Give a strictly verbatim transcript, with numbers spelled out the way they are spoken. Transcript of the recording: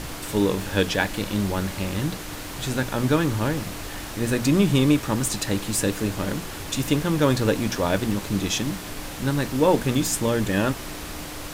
full of her jacket in one hand. She's like, I'm going home. And he's like, didn't you hear me promise to take you safely home? Do you think I'm going to let you drive in your condition? And I'm like, whoa, can you slow down?